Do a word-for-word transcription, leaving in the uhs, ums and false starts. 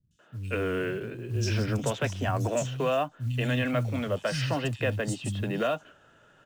Heu, je je ne pense pas qu'il y ait un grand soir. Emmanuel Macron ne va pas changer de cap à l'issue de ce débat.